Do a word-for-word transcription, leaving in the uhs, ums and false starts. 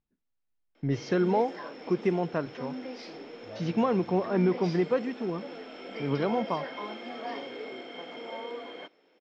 mais seulement côté mental, tu vois. Physiquement, elle me, con- elle me convenait pas du tout, hein. Mais vraiment pas.